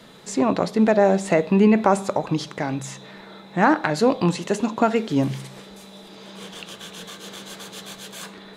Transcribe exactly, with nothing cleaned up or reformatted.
Und außerdem bei der Seitenlinie passt es auch nicht ganz. Ja, also muss ich das noch korrigieren.